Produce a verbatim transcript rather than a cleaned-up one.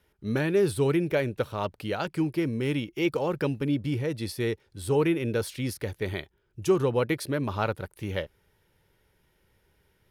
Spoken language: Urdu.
میں نے زورِن کا انتخاب کیا کیونکہ میری ایک اور کمپنی بھی ہے جسے زورِن انڈسٹریز کہتے ہیں جو روبوٹکس میں مہارت رکھتی ہے۔